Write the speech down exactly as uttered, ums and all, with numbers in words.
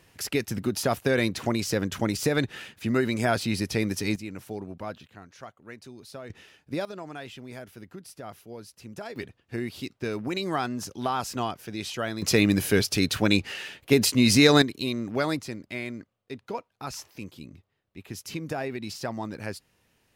Let's get to the good stuff. thirteen twenty-seven twenty-seven. If you're moving house, use a team that's easy and affordable budget, current truck rental. So the other nomination we had for the good stuff was Tim David, who hit the winning runs last night for the Australian team in the first T twenty against New Zealand in Wellington. And it got us thinking, because Tim David is someone that has